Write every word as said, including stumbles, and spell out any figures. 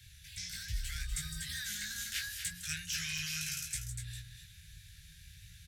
Controller.